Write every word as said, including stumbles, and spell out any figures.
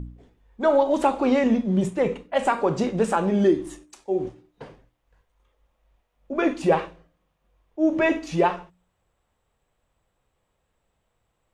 No, what's a mistake? It's a this and late. Oh, ubetia, ubetia.